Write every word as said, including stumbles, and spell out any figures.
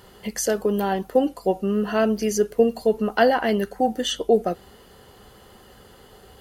In hexagonalen Punktgruppen haben diese Punktgruppen alle eine kubische Oberfläche.